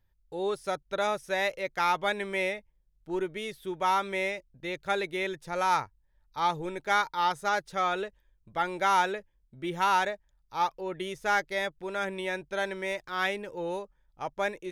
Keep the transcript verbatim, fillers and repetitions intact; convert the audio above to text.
ओ सत्रह सए एकाबनमे पूर्वी सुबामे देखल गेल छलाह आ हुनका आशा छल बङ्गाल, बिहार आ ओडिशाकेँ पुनः नियन्त्रणमे आनि ओ अपन